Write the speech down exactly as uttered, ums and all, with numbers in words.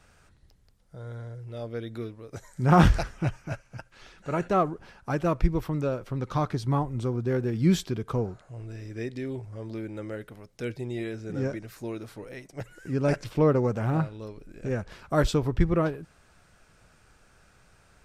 Uh, not very good, brother. No, but I thought I thought people from the from the Caucasus Mountains over there, they're used to the cold. Well, they they do. I'm living in America for thirteen years, and yeah. I've been in Florida for eight. You like the Florida weather, huh? I love it. Yeah. yeah. All right. So for people to